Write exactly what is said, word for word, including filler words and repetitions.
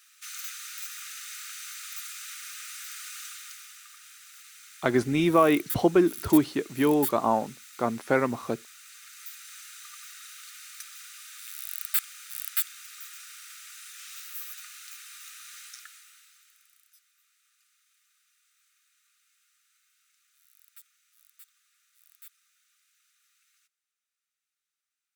Agus ní bhaidh pobal tuaithe bheoga ann gan feirmeacha.